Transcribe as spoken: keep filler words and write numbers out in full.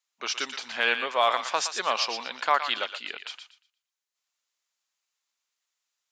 Bestimmten Helme waren fast immer schon in Khaki lackiert.